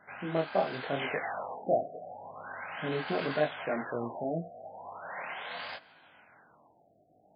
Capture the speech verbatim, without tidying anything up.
My button kind of gets stuck, and it's not the best jumper in time.